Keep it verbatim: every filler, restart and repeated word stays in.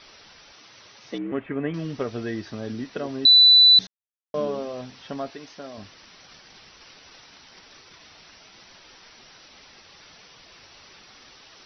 sem motivo nenhum pra fazer isso, né? Literalmente só chamar atenção.